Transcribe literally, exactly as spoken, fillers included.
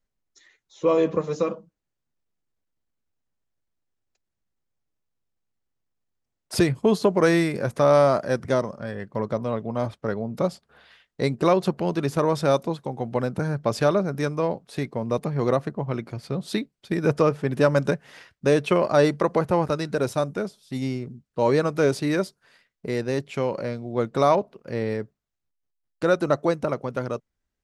Suave, profesor. Sí, justo por ahí está Edgar eh, colocando algunas preguntas. En cloud se puede utilizar base de datos con componentes espaciales, entiendo, sí, con datos geográficos o localización, sí, sí, de esto definitivamente. De hecho, hay propuestas bastante interesantes. Si todavía no te decides, eh, de hecho, en Google Cloud, eh, créate una cuenta, la cuenta es gratuita.